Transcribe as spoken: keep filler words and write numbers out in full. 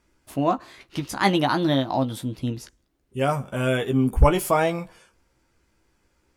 vor. Gibt es einige andere Autos und Teams? Ja, äh, im Qualifying